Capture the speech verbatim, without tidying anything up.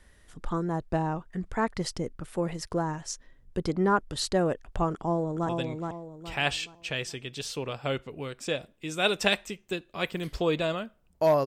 upon that bow, and practiced it before his glass, but did not bestow it upon all alike. Well, then Cash Chaser could just sort of hope it works out. Is that a tactic that I can employ, Damo? Oh,